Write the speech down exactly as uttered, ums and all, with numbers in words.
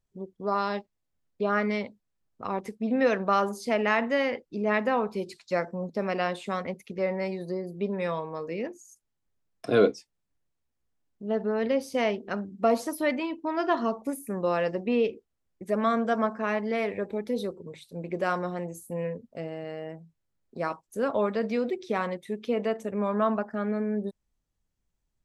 Mutlular. Yani artık bilmiyorum, bazı şeyler de ileride ortaya çıkacak. Muhtemelen şu an etkilerini yüzde yüz bilmiyor olmalıyız. Evet. Ve böyle şey, başta söylediğin konuda da haklısın bu arada. Bir zamanda makale, röportaj okumuştum. Bir gıda mühendisinin e, yaptığı. Orada diyordu ki yani Türkiye'de Tarım Orman Bakanlığı'nın